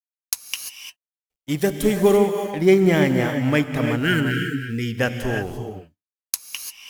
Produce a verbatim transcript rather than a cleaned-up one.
Ithatu iguru rya inyanya maita manana ni ithatu.